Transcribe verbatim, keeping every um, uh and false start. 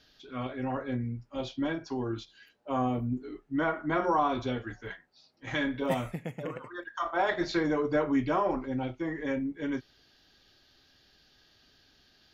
uh, in our in us mentors um, me memorize everything, and, uh, and we have to come back and say that that we don't. And I think and and it's